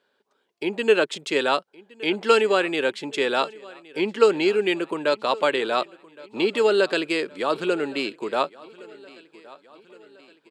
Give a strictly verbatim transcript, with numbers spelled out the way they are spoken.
ఇంటిని రక్షించేలా, ఇంట్లోని వారిని రక్షించేలా, ఇంట్లో నీరు నిండకుండా కాపాడేలా, నీటి వల్ల కలిగే వ్యాధుల నుండి కూడా